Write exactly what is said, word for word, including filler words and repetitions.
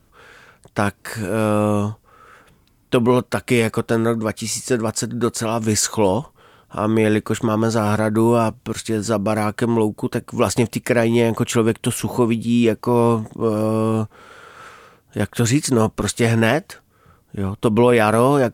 tak uh, to bylo taky jako ten rok dva tisíce dvacet docela vyschlo a my, jelikož máme zahradu a prostě za barákem louku, tak vlastně v té krajině jako člověk to sucho vidí jako, uh, jak to říct, no prostě hned. Jo, to bylo jaro, jak